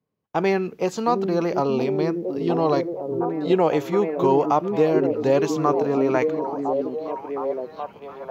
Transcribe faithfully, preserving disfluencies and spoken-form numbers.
I mean, it's not really a limit, you know, like, you know, if you go up there, there is not really like